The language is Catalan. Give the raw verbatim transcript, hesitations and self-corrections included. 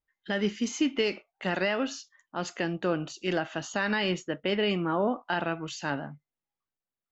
L'edifici té carreus als cantons i la façana és de pedra i maó arrebossada.